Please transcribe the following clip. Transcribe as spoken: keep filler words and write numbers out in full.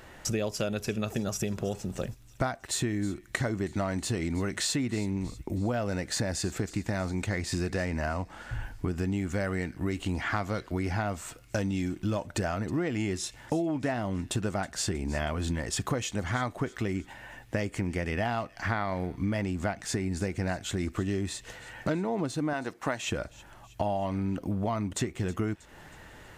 to the alternative, and I think that's the important thing. Back to COVID nineteen, we're exceeding well in excess of fifty thousand cases a day now, with the new variant wreaking havoc. We have a new lockdown. It really is all down to the vaccine now, isn't it? It's a question of how quickly they can get it out, how many vaccines they can actually produce. Enormous amount of pressure on one particular group.